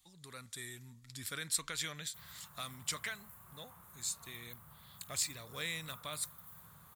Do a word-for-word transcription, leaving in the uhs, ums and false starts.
durante diferentes ocasiones a Michoacán, ¿no? Este, a Sirahuén, a Paz,